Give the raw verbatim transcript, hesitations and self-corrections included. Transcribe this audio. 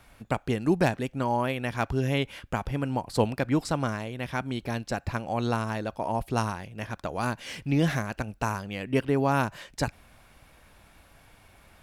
ปรับเปลี่ยนรูปแบบเล็กน้อยนะครับเพื่อให้ปรับให้มันเหมาะสมกับยุคสมัยนะครับมีการจัดทางออนไลน์แล้วก็ออฟไลน์นะครับแต่ว่าเนื้อหาต่างๆเนี่ยเรียกได้ว่าจัด